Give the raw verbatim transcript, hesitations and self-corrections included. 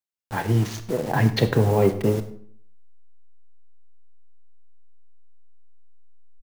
あ、いいですね。愛着も湧いて。